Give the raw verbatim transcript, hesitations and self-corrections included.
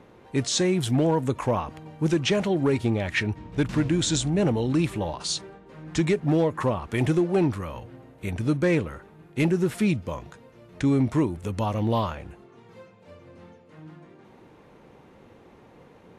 It saves more of the crop with a gentle raking action that produces minimal leaf loss. To get more crop into the windrow, into the baler, into the feed bunk, to improve the bottom line.